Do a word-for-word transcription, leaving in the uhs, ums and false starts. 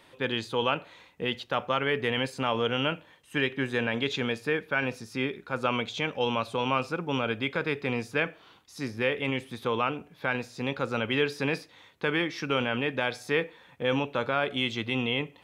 derecesi olan e, kitaplar ve deneme sınavlarının sürekli üzerinden geçilmesi fen lisesi kazanmak için olmazsa olmazdır. Bunlara dikkat ettiğinizde siz de en üst lise olan fen lisesini kazanabilirsiniz. Tabii şu da önemli, dersi e, mutlaka iyice dinleyin.